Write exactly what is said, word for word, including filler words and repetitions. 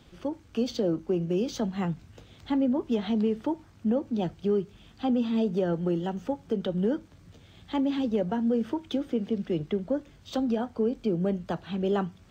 phút ký sự quyền bí sông Hằng. hai mươi mốt giờ hai mươi phút nốt nhạc vui. hai mươi hai giờ mười lăm phút tin trong nước. hai mươi hai giờ ba mươi phút chiếu phim phim truyện Trung Quốc Sóng gió cuối triều Minh tập hai mươi lăm.